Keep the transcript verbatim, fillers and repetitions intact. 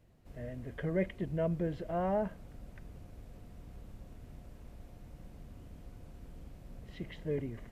And the corrected numbers are six thirty.